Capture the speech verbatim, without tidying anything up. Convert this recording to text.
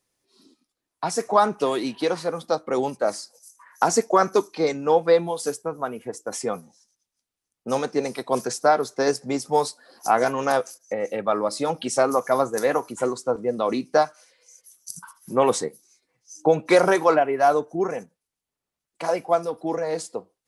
¿Hace cuánto, y quiero hacer estas preguntas, hace cuánto que no vemos estas manifestaciones? No me tienen que contestar, ustedes mismos hagan una eh, evaluación, quizás lo acabas de ver o quizás lo estás viendo ahorita, no lo sé. ¿Con qué regularidad ocurren? ¿Cada y cuándo ocurre esto?